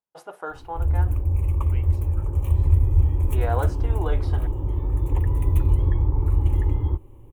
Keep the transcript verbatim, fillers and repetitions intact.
What's the first one again? Lakes and rivers. Yeah, let's do lakes and